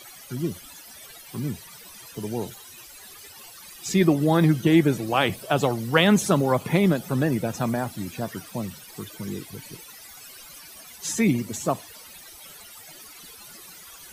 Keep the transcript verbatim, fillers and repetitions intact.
For you, for me, for the world. See the one who gave his life as a ransom or a payment for many. That's how Matthew chapter twenty, verse twenty-eight puts it. See the suffering.